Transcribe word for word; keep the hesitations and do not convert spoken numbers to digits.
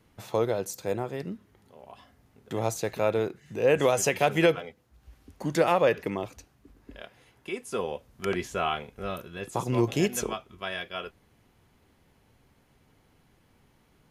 Folge als Trainer reden? Oh, du hast ja gerade, äh, du hast ja gerade wieder lange. gute Arbeit gemacht. Ja. Geht so, würde ich sagen. So, Warum nur geht so? War, war ja gerade